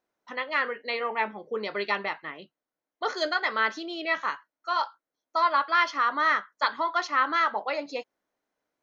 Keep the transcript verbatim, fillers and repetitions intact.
พนักงานในโรงแรมของคุณเนี่ยบริการแบบไหนเมื่อคืนตั้งแต่มาที่นี่เนี่ยค่ะก็ต้อนรับล่าช้ามากจัดห้องก็ช้ามากบอกว่ายังเคลียร์